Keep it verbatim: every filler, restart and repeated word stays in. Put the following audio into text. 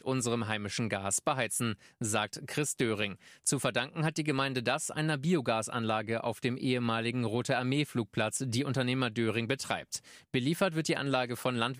unserem heimischen Gas beheizen, sagt Chris Döring. Zu verdanken hat die Gemeinde das einer Biogasanlage auf dem ehemaligen Rote Armee-Flugplatz, die Unternehmer Döring betreibt. Beliefert wird die Anlage von Landwirten